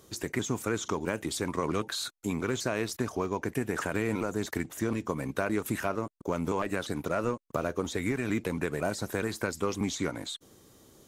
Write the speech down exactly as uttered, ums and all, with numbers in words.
Este queso fresco gratis en Roblox. Ingresa a este juego que te dejaré en la descripción y comentario fijado. Cuando hayas entrado, para conseguir el ítem deberás hacer estas dos misiones.